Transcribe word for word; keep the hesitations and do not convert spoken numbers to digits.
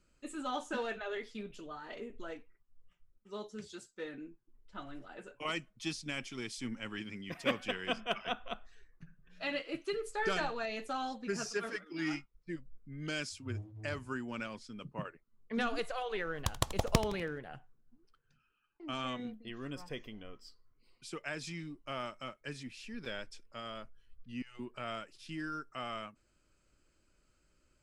This is also another huge lie. Like, Zoltz has just been telling lies. Oh, I just naturally assume everything you tell Jerry is a lie. And it, it didn't start Done. that way. It's all because specifically of to mess with everyone else in the party. No, it's only Aruna. It's only Aruna. Um, Aruna's taking notes. So as you uh, uh, as you hear that, uh, you uh, hear uh,